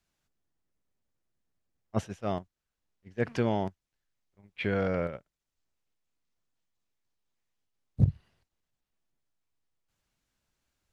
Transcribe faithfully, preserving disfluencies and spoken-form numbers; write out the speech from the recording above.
Ah, c'est ça, hein. Exactement. Donc, euh,